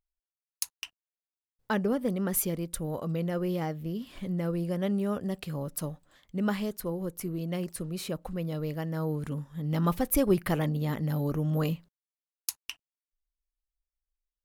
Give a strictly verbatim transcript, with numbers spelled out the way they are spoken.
Andũ othe nĩ maciarĩtwo mena wĩyathi na wĩigananio na kĩhoto. Nĩ mahetwo ũhoti wĩna itũmi cia kũmenya wega na ũũru na mabatiĩ gũikarania na ũrũmwe.